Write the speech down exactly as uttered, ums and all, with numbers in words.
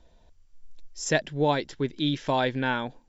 Set white with e five now.